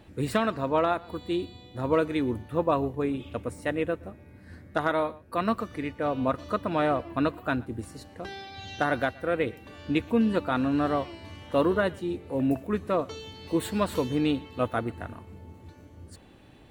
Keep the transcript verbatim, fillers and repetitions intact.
ଭୀଷଣ ଧବଳାକୃତି ଧବଳଗିରି ଉର୍ଦ୍ଧ୍ୱବାହୁ ହୋଇ ତପସ୍ୟା ନିରତ। ତାହାର କନକ କିରୀଟ ମର୍କତମୟ କନକ କାନ୍ତି ବିଶିଷ୍ଟ। ତାହାର ଗାତ୍ରରେ ନିକୁଞ୍ଜ କାନନର ତରୁରାଜି ଓ ମୁକୁଳିତ କୁସୁମ ଶୋଭିନୀ ଲତାବିତାନ।